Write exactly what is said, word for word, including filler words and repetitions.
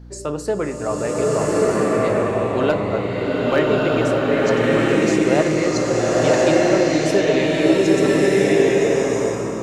सबसे बड़ी ड्रॉबैक है गोलक पर मल्टीप्लिकेशन बेस्ड, स्क्वायर बेस्ड या इनकम से रिलेटेड